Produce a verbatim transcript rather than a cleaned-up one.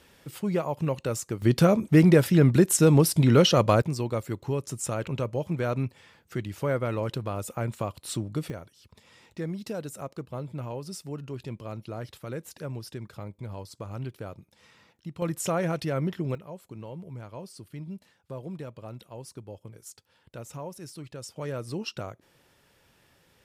Früher auch noch das Gewitter. Wegen der vielen Blitze mussten die Löscharbeiten sogar für kurze Zeit unterbrochen werden. Für die Feuerwehrleute war es einfach zu gefährlich. Der Mieter des abgebrannten Hauses wurde durch den Brand leicht verletzt. Er musste im Krankenhaus behandelt werden. Die Polizei hat die Ermittlungen aufgenommen, um herauszufinden, warum der Brand ausgebrochen ist. Das Haus ist durch das Feuer so stark